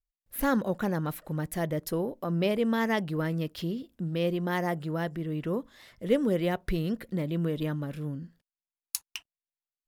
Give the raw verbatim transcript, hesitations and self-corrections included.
Sam oka na mabuku matandatũ, merĩ ma rangi wa nyeki, merĩ ma rangi wa mbirũirũ, rĩmwe rĩa pink na rĩmwe rĩa maroon.